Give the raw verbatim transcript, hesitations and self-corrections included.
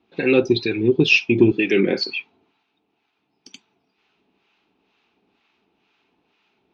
Ändert sich der Meeresspiegel regelmäßig.